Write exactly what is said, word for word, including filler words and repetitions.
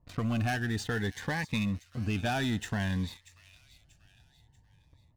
from when Hagerty started tracking the value trends